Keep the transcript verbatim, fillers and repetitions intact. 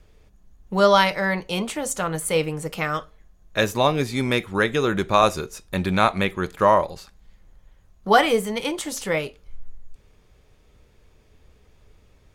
Will I earn interest on a savings account? As long as you make regular deposits and do not make withdrawals. What is an interest rate?